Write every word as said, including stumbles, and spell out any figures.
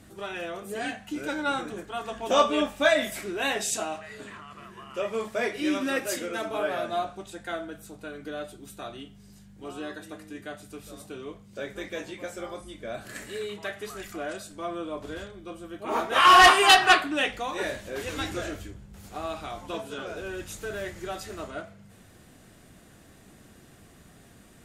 Ubraniający i kilka granatów, prawdopodobnie. To był fake! Lesza! To był fake! I leci na banana, poczekamy co ten gracz ustali. Może jakaś taktyka czy coś w tym stylu. Taktyka dzika sromotnika. I taktyczny flash, bardzo dobry, dobrze wykonany. Ale jednak mleko! Nie, jednak go rzucił. Aha, dobrze. Czterech graczy na B.